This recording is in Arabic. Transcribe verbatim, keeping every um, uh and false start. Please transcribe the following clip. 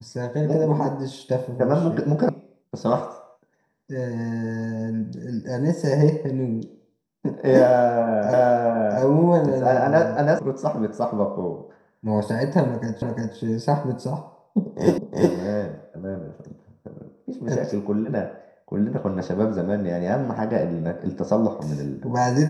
بس غير كده ممكن. محدش تف في كمان وشي ممكن يعني. ممكن لو سمحت. آه، الأنسة اهي هنو. يا عموما بس انا انا انا انا اسمه صاحبة صاحبك هو. ما هو ساعتها ما كانتش ما كانتش صاحبة صح. تمام تمام يا فندم، تمام مفيش مشاكل، كلنا كلنا كنا شباب زمان يعني، اهم حاجة ال- التصلح من ال... وبعدين